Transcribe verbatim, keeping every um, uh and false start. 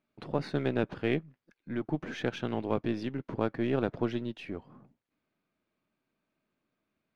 Trois semaines après, le couple cherche un endroit paisible pour accueillir la progéniture.